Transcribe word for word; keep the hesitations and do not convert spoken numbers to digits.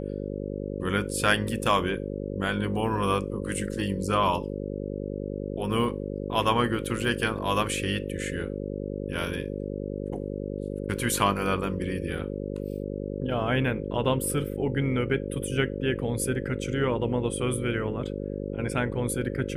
Böyle sen git abi Marilyn Monroe'dan öpücükle imza al. Onu adama götürecekken adam şehit düşüyor. Yani çok kötü sahnelerden biriydi ya. Ya aynen, adam sırf o gün nöbet tutacak diye konseri kaçırıyor, adama da söz veriyorlar. Hani sen konseri kaçır